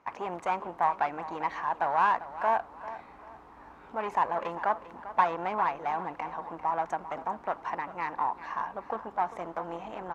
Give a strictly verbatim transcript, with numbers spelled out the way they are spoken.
ที่เอ็มแจ้งคุณปอไปเมื่อกี้นะคะแต่ว่าก็บริษัทเราเองก็ไปไม่ไหวแล้วเหมือนกันค่ะคุณปอเราจำเป็นต้องปลดพนักงานออกค่ะรบกวนคุณปอเซ็นตรงนี้ให้เอ็ม